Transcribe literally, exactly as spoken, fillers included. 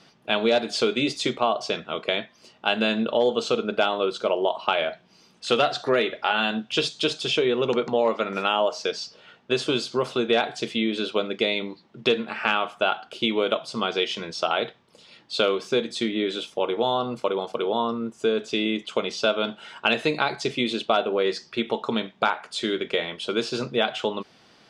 and we added so these two parts in, okay, and then all of a sudden the downloads got a lot higher. So that's great. And just just to show you a little bit more of an analysis, this was roughly the active users when the game didn't have that keyword optimization inside. So thirty-two users, forty-one, forty-one, forty-one, thirty, twenty-seven, and I think active users, by the way, is people coming back to the game. So this isn't the actual number.